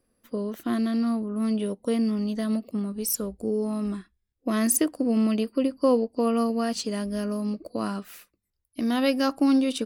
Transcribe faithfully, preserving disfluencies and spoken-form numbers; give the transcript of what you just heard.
Ffe obufaanana obulungi okwenuuniramu ku mubisi oguwooma. Wansi ku bumuli kuliko obukoola obwa kiragala omukwafu. Emabega ku njuki